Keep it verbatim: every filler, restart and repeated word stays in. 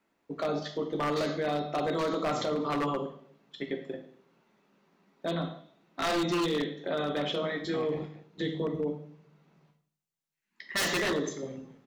কাজ করতে ভালো লাগবে আর তাদের হয়তো কাজটা আরো ভালো হবে সেক্ষেত্রে, তাই না? আর এই যে ব্যবসা বাণিজ্য যে করবো, হ্যাঁ সেটাই বলছি।